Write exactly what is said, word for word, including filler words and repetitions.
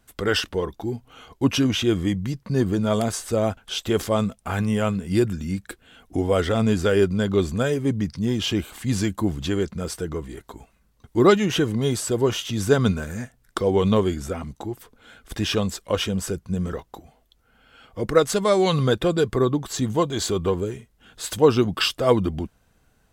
W Preszporku uczył się wybitny wynalazca Stefan Anian Jedlik, uważany za jednego z najwybitniejszych fizyków dziewiętnastego wieku. Urodził się w miejscowości Zemne, koło Nowych Zamków, w tysiąc osiemsetnym roku. Opracował on metodę produkcji wody sodowej, stworzył kształt butelki,